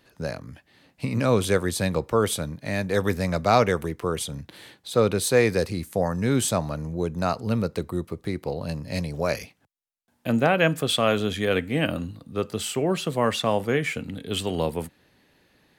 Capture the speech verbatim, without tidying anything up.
them. He knows every single person and everything about every person, so to say that he foreknew someone would not limit the group of people in any way. And that emphasizes yet again that the source of our salvation is the love of God.